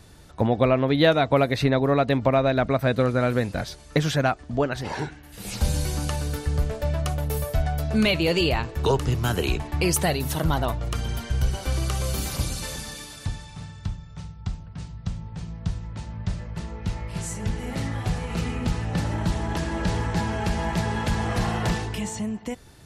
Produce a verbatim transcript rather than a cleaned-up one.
como con la novillada con la que se inauguró la temporada en la Plaza de Toros de las Ventas. Eso será buena señal. Mediodía. COPE Madrid. Estar informado.